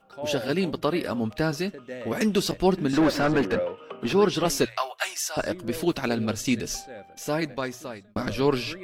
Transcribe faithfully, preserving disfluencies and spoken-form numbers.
وشغالين بطريقة ممتازة، وعنده سبورت من لويس هاملتون جورج راسل أو أي سائق بفوت على المرسيدس سايد باي سايد مع جورج